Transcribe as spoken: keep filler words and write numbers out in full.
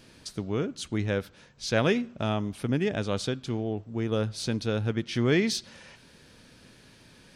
the words. We have Sally, um, familiar, as I said, to all Wheeler Centre habitués.